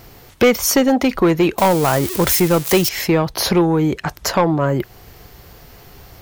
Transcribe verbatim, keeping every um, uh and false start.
Beth sydd yn digwydd i olau wrth iddo deithio trwy atomau?